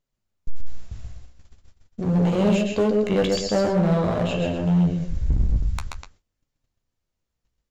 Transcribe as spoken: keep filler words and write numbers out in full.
Между персонажами.